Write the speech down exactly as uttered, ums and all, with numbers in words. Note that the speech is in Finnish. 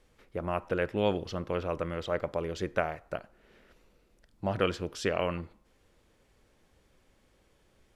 Ja mä ajattelen, että luovuus on toisaalta myös aika paljon sitä, että mahdollisuuksia on